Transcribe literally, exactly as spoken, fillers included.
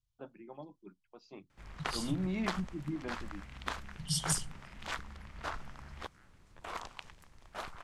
da briga é uma loucura. Tipo assim, eu me mijo de rir dentro disso.